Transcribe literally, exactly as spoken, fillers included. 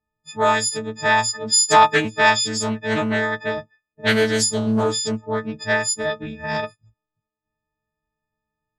Rise to the task of stopping fascism in America, and it is the most important task that we have.